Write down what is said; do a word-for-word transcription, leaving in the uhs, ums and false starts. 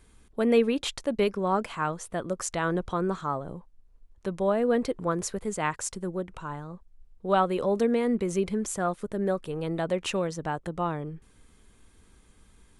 When they reached the big log house that looks down upon the hollow, the boy went at once with his axe to the woodpile, while the older man busied himself with the milking and other chores about the barn.